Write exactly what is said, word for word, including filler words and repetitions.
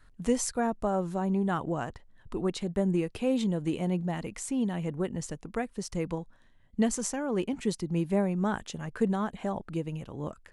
This scrap of I knew not what, but which had been the occasion of the enigmatic scene I had witnessed at the breakfast table, necessarily interested me very much, and I could not help giving it a look.